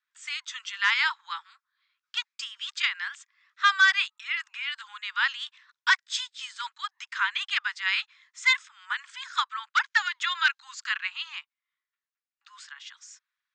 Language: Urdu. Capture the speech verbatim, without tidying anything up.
سے جھنجھلایا ہوا ہوں کہ ٹی وی چینلز ہمارے ارد گرد ہونے والی اچھی چیزوں کو دکھانے کے بجائے صرف منفی خبروں پر توجہ مرکوز کر رہے ہیں۔ دوسرا شخص: